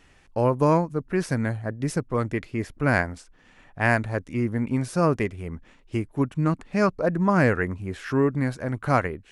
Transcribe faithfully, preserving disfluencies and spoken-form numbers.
Although the prisoner had disappointed his plans, and had even insulted him, he could not help admiring his shrewdness and courage.